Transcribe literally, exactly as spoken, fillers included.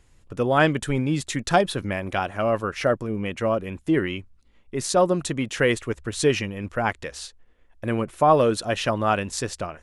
But the line between these two types of mangot, however sharply we may draw it in theory, is seldom to be traced with precision in practice, and in what follows I shall not insist on it.